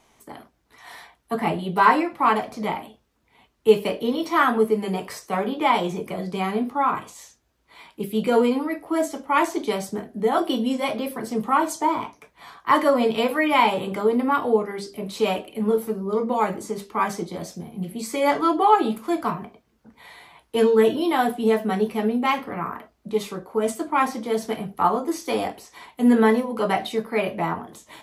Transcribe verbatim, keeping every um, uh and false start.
So, okay, you buy your product today. If at any time within the next thirty days it goes down in price, if you go in and request a price adjustment, they'll give you that difference in price back. I go in every day and go into my orders and check and look for the little bar that says price adjustment. And if you see that little bar, you click on it. It'll let you know if you have money coming back or not. Just request the price adjustment and follow the steps, and the money will go back to your credit balance.